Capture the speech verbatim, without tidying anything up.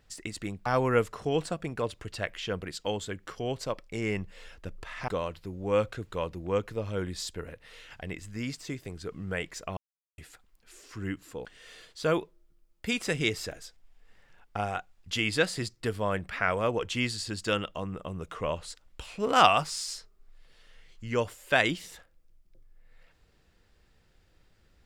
It's being power of caught up in God's protection, but it's also caught up in the power of God, the work of God, the work of the Holy Spirit. And it's these two things that makes our life fruitful. So Peter here says, uh, Jesus, his divine power, what Jesus has done on, on the cross, plus your faith